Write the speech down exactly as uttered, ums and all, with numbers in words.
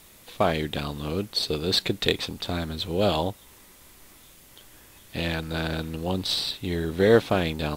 file download, so this could take some time as well. And then once you're verifying download,